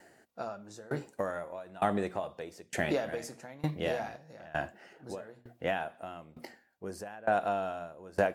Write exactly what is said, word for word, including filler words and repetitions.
Uh, Missouri. Or well, in the Army they call it basic training. Yeah, right? basic training. Yeah, yeah. yeah. yeah. Missouri. What, yeah. Um, was that uh, uh was that